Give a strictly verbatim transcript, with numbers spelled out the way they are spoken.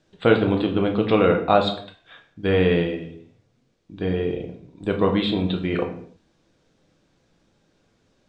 First, the multi-domain controller asked the, the, the provision to be